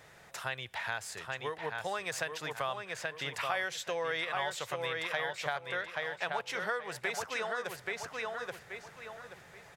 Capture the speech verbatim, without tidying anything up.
tiny passage. Tiny we're, we're pulling essentially we're, we're from pulling essentially the entire story the entire and also story from the entire chapter. And, and what you heard was basically only the basically only the basically only the